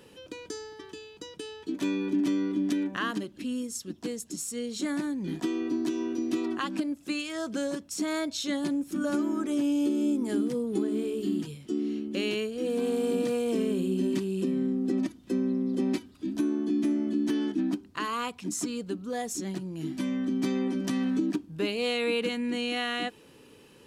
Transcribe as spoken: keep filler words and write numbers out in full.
I'm at peace with this decision. I can feel the tension floating away. I can see the blessing buried in the eye.